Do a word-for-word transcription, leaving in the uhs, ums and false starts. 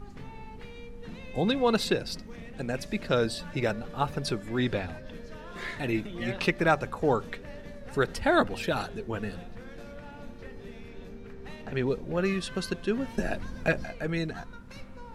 Only one assist, and that's because he got an offensive rebound. And he, yeah. he kicked it out the cork for a terrible shot that went in. I mean, what, what are you supposed to do with that? I, I mean,